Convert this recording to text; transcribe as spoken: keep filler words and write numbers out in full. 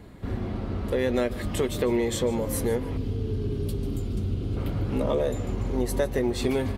to jednak czuć tę mniejszą moc, nie? No ale niestety musimy